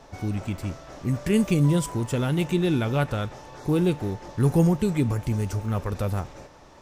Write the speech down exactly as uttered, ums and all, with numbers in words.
पूरी की थी। इन ट्रेन के इंजन्स को चलाने के लिए लगातार कोयले को लोकोमोटिव की भट्टी में झोंकना पड़ता था।